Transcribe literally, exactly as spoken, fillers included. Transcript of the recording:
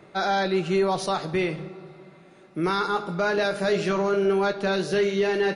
آله وصحبه ما أقبل فجر وتزينت